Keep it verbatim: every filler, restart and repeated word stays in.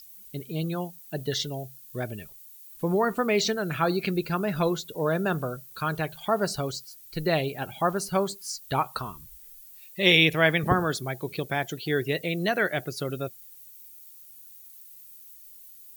in annual additional revenue. For more information on how you can become a host or a member, contact Harvest Hosts today at harvest hosts dot com. Hey, Thriving Farmers, Michael Kilpatrick here with yet another episode of the